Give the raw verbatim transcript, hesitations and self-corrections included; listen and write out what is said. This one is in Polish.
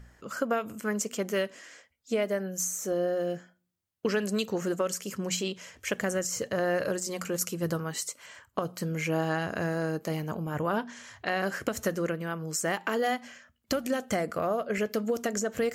Chyba w momencie, kiedy jeden z urzędników dworskich musi przekazać rodzinie królewskiej wiadomość o tym, że Diana umarła. Chyba wtedy uroniła muzę, ale to dlatego, że to było tak zaprojektowane,